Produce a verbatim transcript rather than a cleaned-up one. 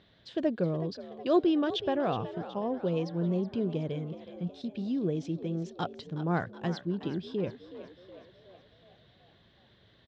As for the girls, you'll be much better off with always when they do get in and keep you lazy things up to the mark, as we do here.